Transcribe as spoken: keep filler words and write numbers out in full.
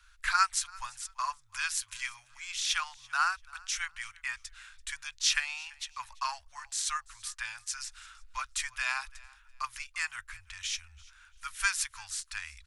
consequence of this view, we shall not attribute it to the change of outward circumstances, but to that of the inner condition, the physical state,